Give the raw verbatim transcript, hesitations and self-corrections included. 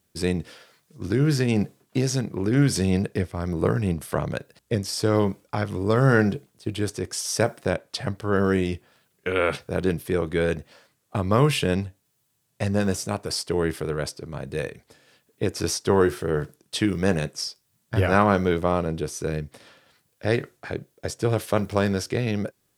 Losing, losing isn't losing if I'm learning from it. And so I've learned to just accept that temporary, ugh, that didn't feel good emotion. And then it's not the story for the rest of my day. It's a story for two minutes. And yeah. now I move on and just say, hey, I, I still have fun playing this game.